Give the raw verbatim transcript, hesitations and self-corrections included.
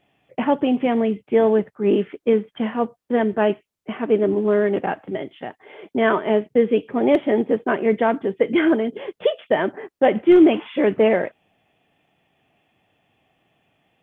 helping families deal with grief is to help them by having them learn about dementia. Now, as busy clinicians, it's not your job to sit down and teach them, but do make sure they're